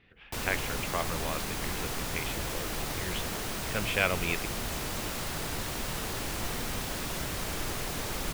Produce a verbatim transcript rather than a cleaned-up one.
tax returns, profit or loss, make your life be patient for years. Come shadow me at the